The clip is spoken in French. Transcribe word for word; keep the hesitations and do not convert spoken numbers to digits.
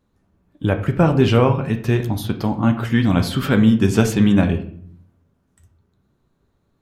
La plupart des genres étaient en ce temps inclus dans la sous-famille des Asaminae.